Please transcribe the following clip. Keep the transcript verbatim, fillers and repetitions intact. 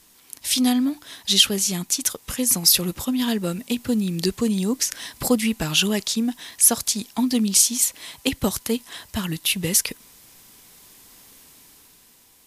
Finalement, j'ai choisi un titre présent sur le premier album éponyme de Ponyhawks, produit par Joachim, sorti en deux mille six et porté par le tubesque